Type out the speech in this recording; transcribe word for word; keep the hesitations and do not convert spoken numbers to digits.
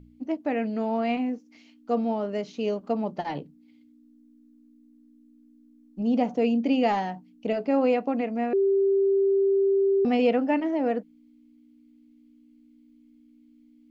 pero no es como The Shield como tal. Mira, estoy intrigada. Creo que voy a ponerme a ver. Me dieron ganas de ver